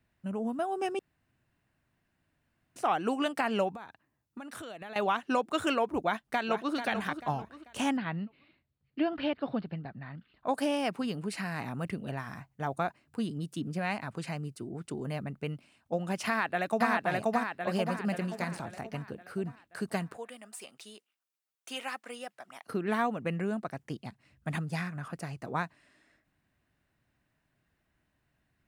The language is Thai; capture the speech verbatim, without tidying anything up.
หนูรู้ว่าแม่ว่าแม่ไม่สอนลูกเรื่องการลบอ่ะมันเขินอะไรวะลบก็คือลบถูกปะการลบก็คือการหักออกแค่นั้นเรื่องเพศก็ควรจะเป็นแบบนั้นโอเคผู้หญิงผู้ชายอ่ะเมื่อถึงเวลาเราก็ผู้หญิงมีจิ๋มใช่ไหมอ่ะผู้ชายมีจูจูเนี่ยมันเป็นองคชาตอะไรก็ว่าอะไรก็ว่าโอเคมันมันจะมีการสอดใส่กันเกิดขึ้นคือการพูดด้วยน้ำเสียงที่ที่ราบเรียบแบบเนี้ยคือเล่าเหมือนเป็นเรื่องปกติอ่ะมันทำยากนะเข้าใจแต่ว่า